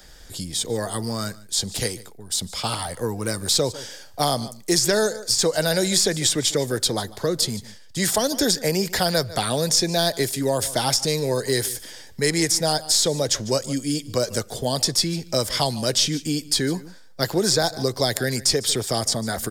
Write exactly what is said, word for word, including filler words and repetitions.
cookies, or I want some cake or some pie or whatever. So um, is there, so, and I know you said you switched over to like protein. Do you find that there's any kind of balance in that if you are fasting, or if maybe it's not so much what you eat, but the quantity of how much you eat too? Like, what does that look like, or any tips or thoughts on that for